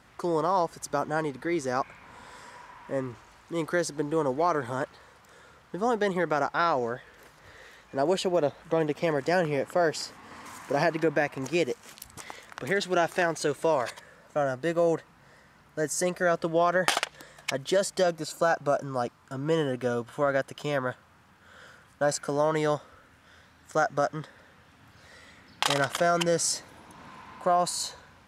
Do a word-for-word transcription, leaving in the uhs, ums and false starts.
cooling off. It's about ninety degrees out, and me and Chris have been doing a water hunt. We've only been here about an hour, and I wish I would have brought the camera down here at first, but I had to go back and get it. But here's what I found so far. I found a big old lead sinker out the water. I just dug this flat button like a minute ago before I got the camera. Nice Colonial flat button. And I found this cross